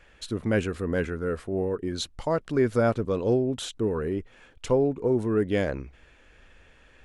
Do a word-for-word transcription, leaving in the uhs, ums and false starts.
of Measure for Measure, therefore, is partly that of an old story told over again.